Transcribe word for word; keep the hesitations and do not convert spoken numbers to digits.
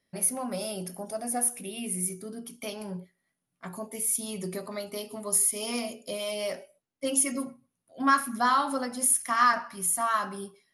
nesse momento, com todas as crises e tudo que tem acontecido, que eu comentei com você, é, tem sido uma válvula de escape, sabe?